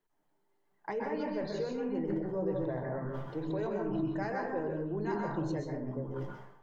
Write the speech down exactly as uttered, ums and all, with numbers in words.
Hay varias versiones del escudo de ferro, que fueron modificadas pero ninguna oficialmente.